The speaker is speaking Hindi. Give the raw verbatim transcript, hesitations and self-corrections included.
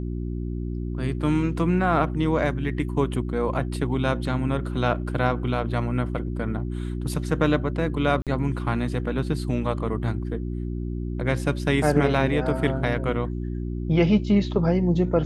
भाई तुम तुम ना अपनी वो एबिलिटी खो चुके हो, अच्छे गुलाब जामुन और खला खराब गुलाब जामुन में फर्क करना। तो सबसे पहले पता है, गुलाब जामुन खाने से पहले उसे सूंघा करो ढंग से। अगर सब सही अरे स्मेल आ रही है तो फिर खाया यार, करो। यही चीज तो भाई मुझे